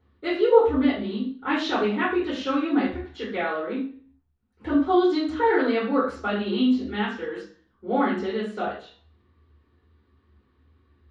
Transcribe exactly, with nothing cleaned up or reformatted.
If you will permit me, I shall be happy to show you my picture gallery, composed entirely of works by the ancient masters, warranted as such."